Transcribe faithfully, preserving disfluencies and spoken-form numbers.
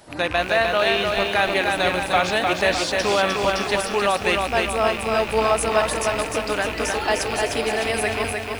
Tutaj będę, no i spotkałem wiele znajomych twarzy i też czułem poczucie wspólnoty. Bardzo miło było zobaczyć samą kulturę, posłuchać muzyki w innym języku.